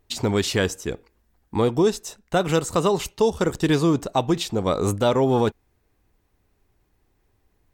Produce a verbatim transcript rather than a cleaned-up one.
личного счастья. Мой гость также рассказал, что характеризует обычного здорового